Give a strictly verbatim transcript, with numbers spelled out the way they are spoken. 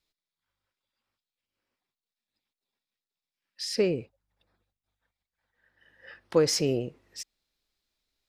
Sí, pues sí.